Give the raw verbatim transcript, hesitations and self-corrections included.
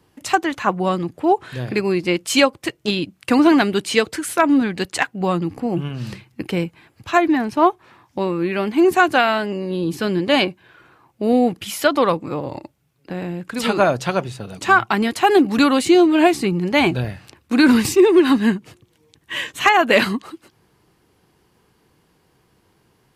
차들 다 모아놓고 네. 그리고 이제 지역 특, 이 경상남도 지역 특산물도 쫙 모아놓고 음. 이렇게 팔면서 어, 이런 행사장이 있었는데 오 비싸더라고요. 네 그리고 차가요 차가 비싸다고? 차 아니요 차는 무료로 시음을 할 수 있는데 네. 무료로 시음을 하면 사야 돼요.